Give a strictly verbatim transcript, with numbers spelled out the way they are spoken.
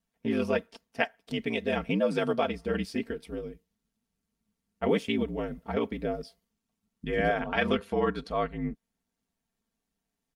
He's just like t- keeping it down. He knows everybody's dirty secrets, really. I wish he would win. I hope he does. Yeah, I look forward to talking